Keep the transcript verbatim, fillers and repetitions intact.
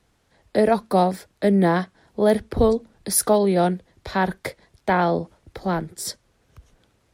Yr ogof yna, Lerpwl, ysgolion, parc, dal, plant.